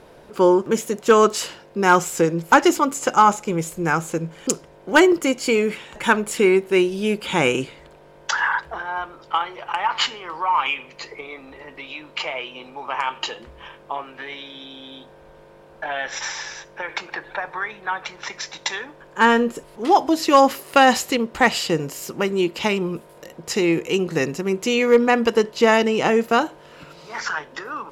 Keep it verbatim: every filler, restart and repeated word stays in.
Mister George Nelson. I just wanted to ask you, Mister Nelson, when did you come to the U K? Um, I, I actually arrived in the U K, in Wolverhampton, on the uh, thirteenth of February nineteen sixty-two. And what was your first impressions when you came to England? I mean, do you remember the journey over? Yes, I do.